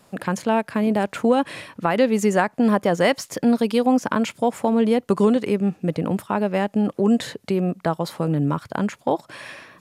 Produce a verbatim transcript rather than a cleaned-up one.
Kanzlerkandidatur. Weidel, wie Sie sagten, hat ja selbst einen Regierungsanspruch formuliert, begründet eben mit den Umfragewerten und dem daraus folgenden Machtanspruch.